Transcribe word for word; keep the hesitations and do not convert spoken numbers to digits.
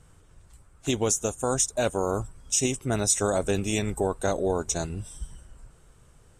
He was the first ever Chief Minister of Indian Gorkha origin.